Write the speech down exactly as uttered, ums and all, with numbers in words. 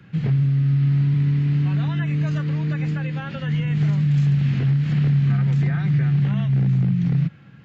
Madonna, che cosa brutta che sta arrivando da dietro.